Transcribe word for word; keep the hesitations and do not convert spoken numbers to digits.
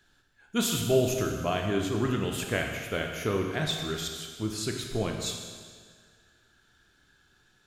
This is bolstered by his original sketch that showed asterisks with six points.